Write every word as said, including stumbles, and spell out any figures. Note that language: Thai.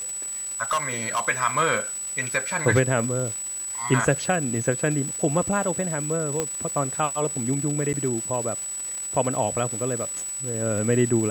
แล้วก็มี Oppenheimer Inception Oppenheimer Inception Inception ดีผมมาพลาด Oppenheimer เพราะเพราะตอนเข้าแล้วผมยุ่งๆไม่ได้ไปดูพอแบบพอมันออกแล้วผมก็เลยแบบเออไม่ได้ดู